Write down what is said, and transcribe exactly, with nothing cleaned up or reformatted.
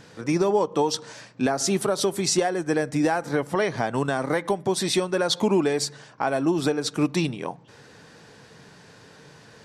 Perdido votos, las cifras oficiales de la entidad reflejan una recomposición de las curules a la luz del escrutinio.